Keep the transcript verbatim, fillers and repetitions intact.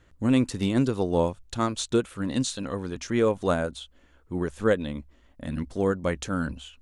Running to the end of the loft, Tom stood for an instant over the trio of lads who were threatening and implored by turns.